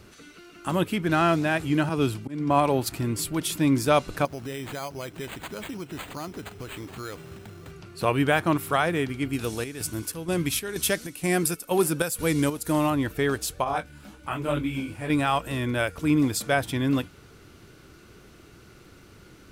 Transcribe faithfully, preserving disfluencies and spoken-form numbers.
I'm going to keep an eye on that. You know how those wind models can switch things up a couple days out like this, especially with this front that's pushing through. So I'll be back on Friday to give you the latest. And until then, be sure to check the cams. That's always the best way to know what's going on in your favorite spot. I'm going to be heading out and uh, cleaning the Sebastian Inlet